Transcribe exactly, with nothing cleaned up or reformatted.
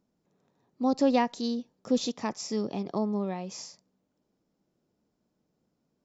Motoyaki Kushikatsu and Omurice